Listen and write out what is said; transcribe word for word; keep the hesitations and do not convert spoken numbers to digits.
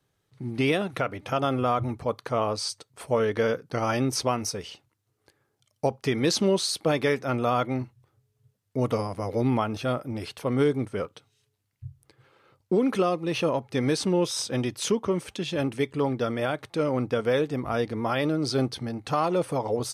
Der Kapitalanlagen-Podcast Folge dreiundzwanzig. Optimismus bei Geldanlagen oder warum mancher nicht vermögend wird. Unglaublicher Optimismus in die zukünftige Entwicklung der Märkte und der Welt im Allgemeinen sind mentale Voraussetzungen